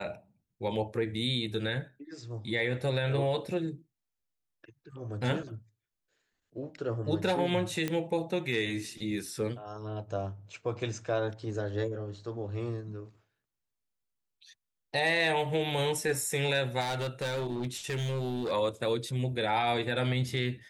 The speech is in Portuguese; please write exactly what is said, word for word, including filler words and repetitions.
O Amor Proibido, né? Romantismo? E aí eu tô É lendo um o outro. Hã? romantismo? Ultra-romantismo? Ultrarromantismo português, isso. Ah, tá. Tipo aqueles caras que exageram, estou morrendo. É um romance assim levado até o último, até o último grau. Geralmente.